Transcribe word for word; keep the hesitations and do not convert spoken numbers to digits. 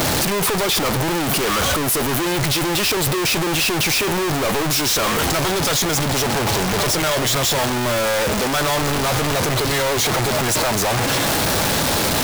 Triumfować nad Górnikiem. Końcowy wynik dziewięćdziesiąt do siedemdziesięciu siedmiu dla Wałbrzyszan. Na pewno tracimy zbyt dużo punktów, bo to co miało być naszą e, domeną na tym, na tym turnieju się kompletnie nie sprawdza.